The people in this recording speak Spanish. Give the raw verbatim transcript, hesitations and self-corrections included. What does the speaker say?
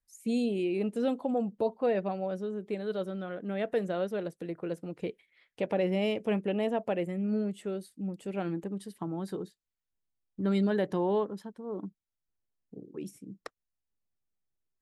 Sí, entonces son como un poco de famosos, tienes razón, no, no había pensado eso de las películas, como que, que aparece, por ejemplo, en esa aparecen muchos, muchos, realmente muchos famosos. Lo mismo el de Thor, o sea, todo. Uy, sí.